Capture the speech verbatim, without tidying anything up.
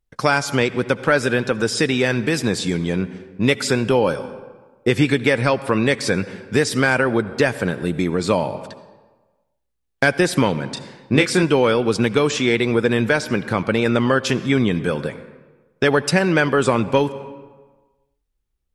classmate with the president of the City and Business Union, Nixon Doyle. If he could get help from Nixon, this matter would definitely be resolved. At this moment, Nixon Doyle was negotiating with an investment company in the Merchant Union Building. There were ten members on both